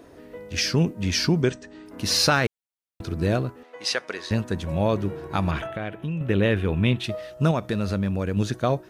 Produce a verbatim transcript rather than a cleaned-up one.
de Schubert, que sai dentro dela e se apresenta de modo a marcar indelevelmente não apenas a memória musical,